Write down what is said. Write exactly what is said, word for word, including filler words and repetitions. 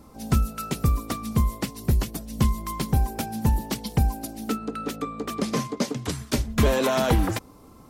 Bella